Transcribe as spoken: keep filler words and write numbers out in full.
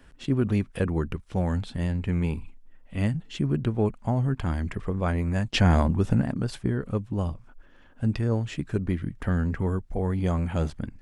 She would leave Edward to Florence and to me, and she would devote all her time to providing that child with an atmosphere of love until she could be returned to her poor young husband.